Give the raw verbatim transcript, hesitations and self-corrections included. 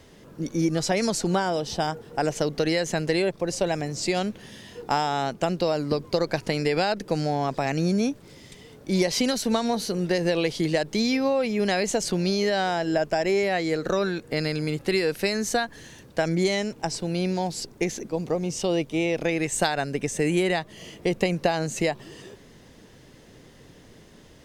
Y nos habíamos sumado ya a las autoridades anteriores, por eso la mención a, tanto al doctor Castaing-Debat como a Paganini. Y allí nos sumamos desde el Legislativo y una vez asumida la tarea y el rol en el Ministerio de Defensa, también asumimos ese compromiso de que regresaran, de que se diera esta instancia.